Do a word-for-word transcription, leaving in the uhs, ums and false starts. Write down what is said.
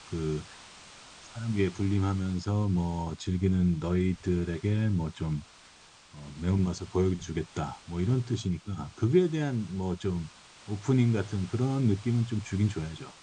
그 사람 위에 군림하면서 뭐 즐기는 너희들에게 뭐 좀 어, 매운맛을 보여주겠다. 뭐 이런 뜻이니까 그거에 대한 뭐 좀 오프닝 같은 그런 느낌은 좀 주긴 줘야죠.